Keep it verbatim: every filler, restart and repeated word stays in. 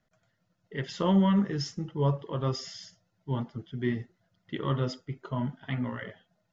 If someone isn't what others want them to be, the others become angry.